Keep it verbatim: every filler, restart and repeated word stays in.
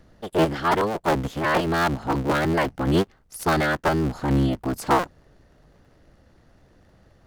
एघारौं अध्यायमा भगवानलाई पनि सनातन भनिएको छ।